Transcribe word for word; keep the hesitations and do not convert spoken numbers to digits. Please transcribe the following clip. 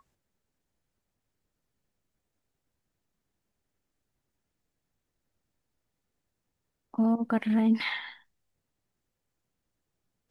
Oh, keren.